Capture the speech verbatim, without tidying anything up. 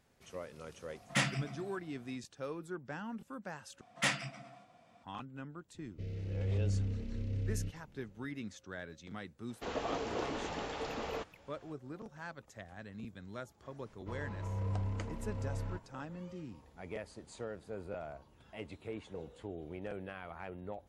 Nitrite and nitrate. The majority of these toads are bound for Bastrop. Pond number two. There he is. This captive breeding strategy might boost the population, but with little habitat and even less public awareness, it's a desperate time indeed. I guess it serves as an educational tool. We know now how not